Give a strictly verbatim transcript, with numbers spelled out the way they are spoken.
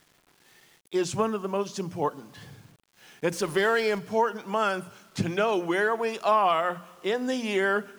is one of the most important. It's a very important month to know where we are in the year